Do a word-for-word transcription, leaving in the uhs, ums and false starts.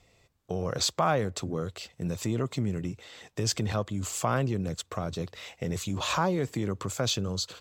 or aspire to work in the theater community, this can help you find your next project. And if you hire theater professionals